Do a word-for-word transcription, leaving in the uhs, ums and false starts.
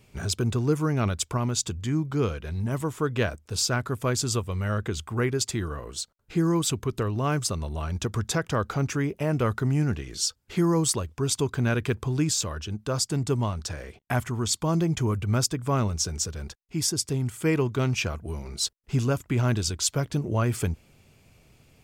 has been delivering on its promise to do good and never forget the sacrifices of America's greatest heroes. Heroes who put their lives on the line to protect our country and our communities. Heroes like Bristol, Connecticut Police Sergeant Dustin DeMonte. After responding to a domestic violence incident, he sustained fatal gunshot wounds. He left behind his expectant wife and